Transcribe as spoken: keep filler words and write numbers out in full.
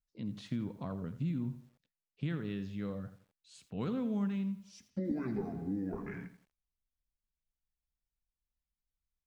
into our review, here is your spoiler warning. Spoiler warning.